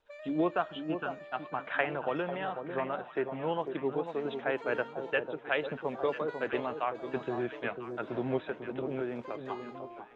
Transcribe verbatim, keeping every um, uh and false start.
Die Ursache spielt dann erstmal keine Rolle mehr, sondern es zählt nur noch die Bewusstlosigkeit, weil das das letzte Zeichen vom Körper ist, bei dem man sagt, bitte hilf mir. Also du musst jetzt bitte unbedingt was machen.